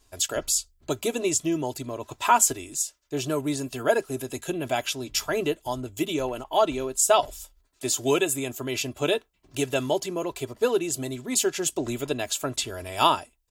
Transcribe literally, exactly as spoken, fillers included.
transcripts. But given these new multimodal capacities, there's no reason theoretically that they couldn't have actually trained it on the video and audio itself. This would, as the information put it, give them multimodal capabilities many researchers believe are the next frontier in A I.